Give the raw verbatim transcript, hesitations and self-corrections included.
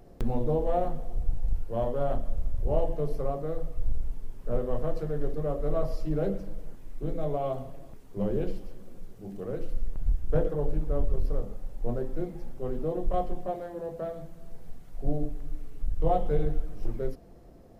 Moldova va avea o autostradă care va face legătura de la Siret până la Ploiești, București, pe profil de autostradă, conectând coridorul patru pan-european cu toate județele.